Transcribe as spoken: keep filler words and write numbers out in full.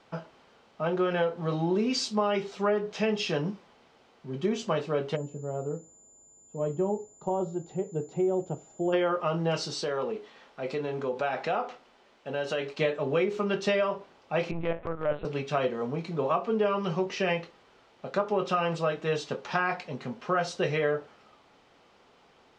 I'm going to release my thread tension, reduce my thread tension rather, so I don't cause the, ta the tail to flare unnecessarily. I can then go back up, and as I get away from the tail, I can get progressively tighter. And we can go up and down the hook shank a couple of times like this to pack and compress the hair